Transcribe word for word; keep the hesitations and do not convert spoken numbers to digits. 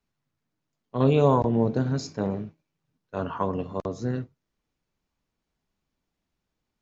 آیا آماده هستند در حال حاضر؟